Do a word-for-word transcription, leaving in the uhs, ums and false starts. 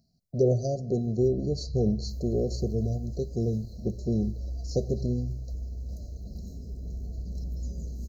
There have been various hints towards a romantic link between Secretary